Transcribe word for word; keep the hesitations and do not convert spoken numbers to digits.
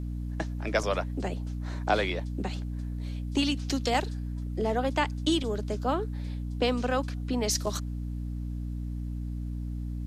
Hankaz gora. Bai. Alegia. Bai. Tilly Tuter, laurogeita hiru urteko Pembroke Pinesko